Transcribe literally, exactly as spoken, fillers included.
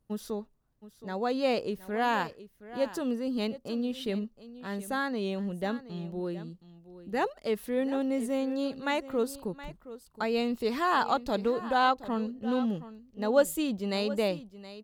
so na wɔyɛ efira a yɛtum dze hɛn enyi hwɛm ansa na yɛhu dɛm mboa yi. Dɛm efiri no ne dzin nye microscope. Ɔyɛ mfeha a ɔtɔ do dɔakron no mu na wosii gyinae dɛ